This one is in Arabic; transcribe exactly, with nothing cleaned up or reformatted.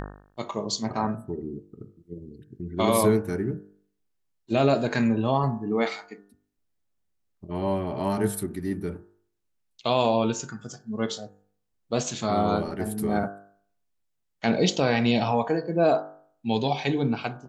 فاكره وسمعت عنه. في ال- في نادي الزمالك اه. تقريبا. لا لا، ده كان اللي هو عند الواحة كده. اه اه، عرفته الجديد ده. اه اه، لسه كان فاتح من قريب ساعتها. بس اه عرفته فكان، اه. كان قشطة يعني. هو كده كده موضوع حلو إن حد